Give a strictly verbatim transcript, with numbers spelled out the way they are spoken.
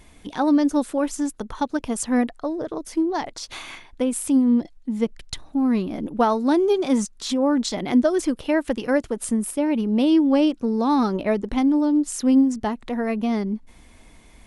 The elemental forces the public has heard a little too much. They seem Victorian, while London is Georgian, and those who care for the earth with sincerity may wait long ere the pendulum swings back to her again.